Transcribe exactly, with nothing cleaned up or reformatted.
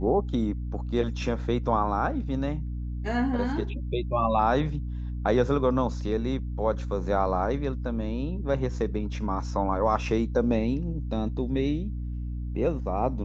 chegou, que, porque ele tinha feito uma live, né? Parece que ele tinha feito uma live. Aí eles falaram, não, se ele pode fazer a live, ele também vai receber intimação lá. Eu achei também um tanto meio pesado.